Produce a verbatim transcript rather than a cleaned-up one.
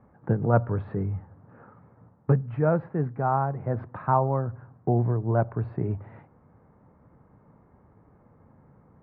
than leprosy. But just as God has power over leprosy,